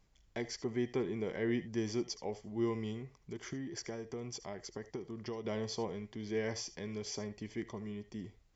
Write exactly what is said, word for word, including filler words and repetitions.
Excavated in the arid deserts of Wyoming, the three skeletons are expected to draw dinosaur enthusiasts and the scientific community.